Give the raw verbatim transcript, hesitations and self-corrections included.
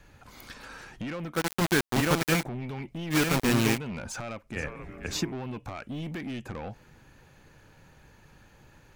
일원까지 일원의 공동 이 위였던 엔비에이는 산업계 십오 원 높아 이백일 터로